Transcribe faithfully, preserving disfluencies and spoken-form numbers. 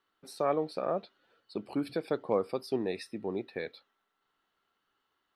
Zahlungsart, so prüft der Verkäufer zunächst die Bonität.